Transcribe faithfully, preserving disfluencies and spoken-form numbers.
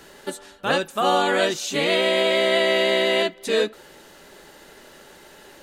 but for a ship to